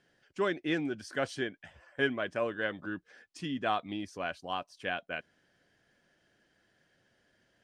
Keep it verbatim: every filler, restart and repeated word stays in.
Join in the discussion in my Telegram group, t.me slash lots chat. That